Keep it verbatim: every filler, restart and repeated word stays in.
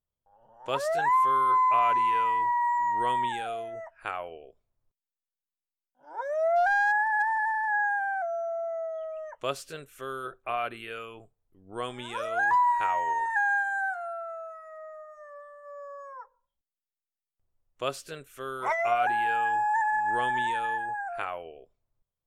Bustin' Fur Audio, Romeo Howl. Bustin' Fur Audio, Romeo Howl. Bustin' Fur Audio, Romeo Howl.